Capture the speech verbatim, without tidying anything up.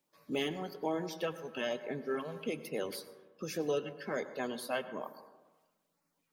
Man with orange duffel bag and girl in pigtails push a loaded cart down a sidewalk.